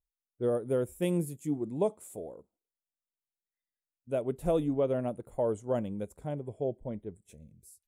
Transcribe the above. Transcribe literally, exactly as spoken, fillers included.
There are, there are things that you would look for that would tell you whether or not the car is running. That's kind of the whole point of James.